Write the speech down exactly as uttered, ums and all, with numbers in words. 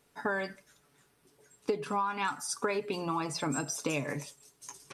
heard the drawn-out scraping noise from upstairs.